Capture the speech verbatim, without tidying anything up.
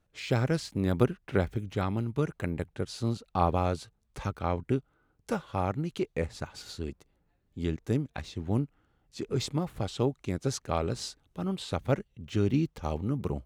شہرس نیبر ٹریفک جامن بٔر کنڈکٹر سٕنز آواز تھکاوٹہٕ تہٕ ہارنہٕ کہِ احساسہٕ سۭتۍ ییٚلہ تٔمۍ اسہ ووٚن ز أسۍ ما پھسو کینژس کالس پنن سفر جٲری تھاونہٕ برٛۄنٛہہ۔